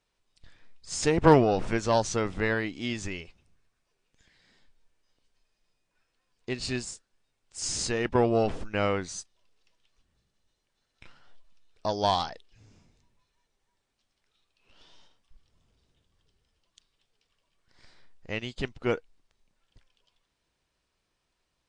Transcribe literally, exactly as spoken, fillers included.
Saberwolf is also very easy. It's just Saberwolf knows a lot. And he can put